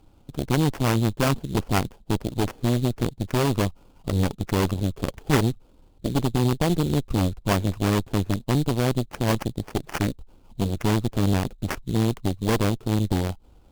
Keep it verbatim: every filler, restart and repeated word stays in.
But then he tries to doubt the fact that it was he who took the drover, and not the drover who took him, it would have been abundantly proved by his way of taking undivided charge of the sick sheep when the drover came out besmeared with red ochre and beer,